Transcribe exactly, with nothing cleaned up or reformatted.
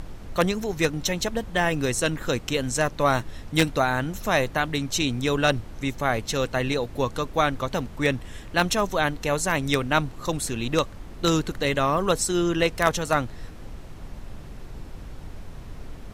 Có những vụ việc tranh chấp đất đai người dân khởi kiện ra tòa, nhưng tòa án phải tạm đình chỉ nhiều lần vì phải chờ tài liệu của cơ quan có thẩm quyền, làm cho vụ án kéo dài nhiều năm không xử lý được. Từ thực tế đó, luật sư Lê Cao cho rằng